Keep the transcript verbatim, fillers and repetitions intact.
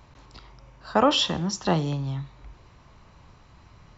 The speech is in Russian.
хорошее настроение